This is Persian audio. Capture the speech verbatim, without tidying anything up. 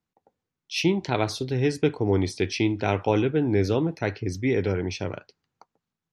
چین توسط حزب کمونیست چین در قالب نظام تک حزبی اداره می شود.